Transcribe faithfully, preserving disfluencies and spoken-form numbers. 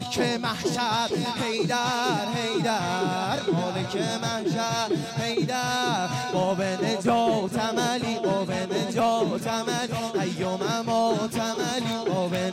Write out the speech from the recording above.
که محشر حیدر حیدر مالک محشر حیدر باب نجات عملی باب نجات عملی ایام مات عملی باب